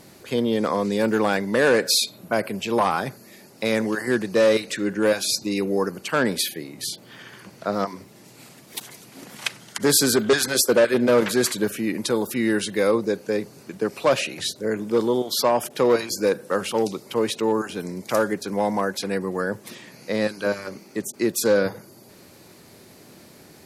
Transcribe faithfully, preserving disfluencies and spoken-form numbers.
opinion on the underlying merits back in July, and we're here today to address the award of attorney's fees. Um, this is a business that I didn't know existed a few, until a few years ago, that they, they're plushies. They're the little soft toys that are sold at toy stores and Targets and Walmarts and everywhere. And uh, it's, it's a...